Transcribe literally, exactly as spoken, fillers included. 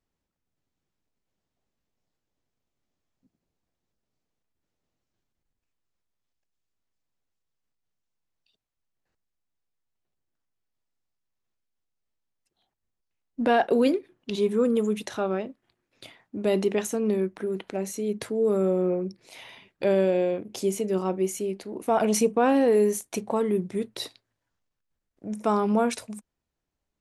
Bah oui, j'ai vu au niveau du travail, bah, des personnes euh, plus hautes placées et tout, euh, euh, qui essaient de rabaisser et tout. Enfin, je sais pas, euh, c'était quoi le but. Enfin, moi, je trouve.